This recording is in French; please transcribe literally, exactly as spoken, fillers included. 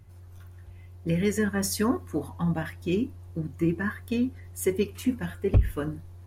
Les réservations pour embarquer ou débarquer s'effectuent par téléphone.